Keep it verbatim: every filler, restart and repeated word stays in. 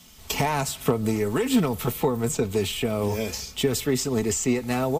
cast from the original performance of this show yes. just recently to see it now.